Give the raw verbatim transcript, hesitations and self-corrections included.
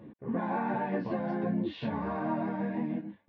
Rise and shine.